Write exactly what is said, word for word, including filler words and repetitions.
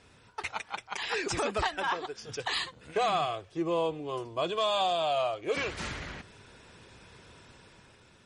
못한다. 진짜. 자, 기범군 마지막 요리는